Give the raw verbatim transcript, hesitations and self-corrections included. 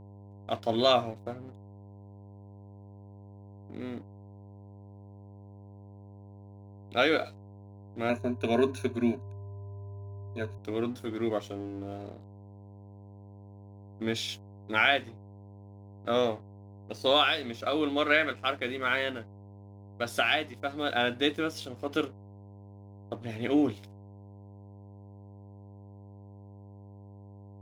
أطلّعه فاهمة؟ إمم. أيوه. ما أنا كنت بارُد في جروب. يعني كنت بارُد في جروب عشان مش عادي. آه. بس هو عادي مش أول مرّة يعمل الحركة دي معايا أنا، بس عادي فاهمة؟ أنا اتضايقت بس عشان خاطر طَب يعني قُل.